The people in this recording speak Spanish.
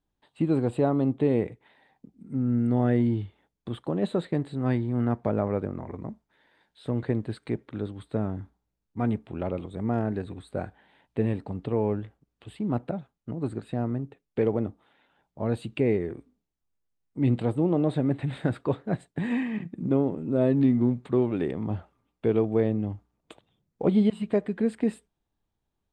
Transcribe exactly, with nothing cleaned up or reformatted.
Sí, desgraciadamente mm, no hay, pues con esas gentes no hay una palabra de honor, ¿no? Son gentes que pues, les gusta manipular a los demás, les gusta tener el control, pues sí, matar, ¿no? Desgraciadamente. Pero bueno, ahora sí que mientras uno no se mete en esas cosas, no, no hay ningún problema. Pero bueno. Oye, Jessica, ¿qué crees que es?